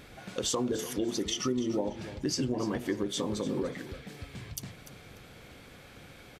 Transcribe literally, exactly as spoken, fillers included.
a song that flows extremely well. This is one of my favorite songs on the record.